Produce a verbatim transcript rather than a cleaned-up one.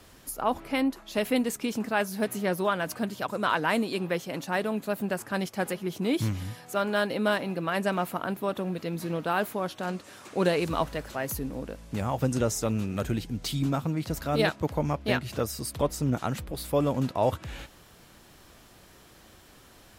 auch kennt. Chefin des Kirchenkreises hört sich ja so an, als könnte ich auch immer alleine irgendwelche Entscheidungen treffen. Das kann ich tatsächlich nicht, mhm. sondern immer in gemeinsamer Verantwortung mit dem Synodalvorstand oder eben auch der Kreissynode. Ja, auch wenn Sie das dann natürlich im Team machen, wie ich das gerade ja. mitbekommen habe, denke ja. ich, das ist trotzdem eine anspruchsvolle und auch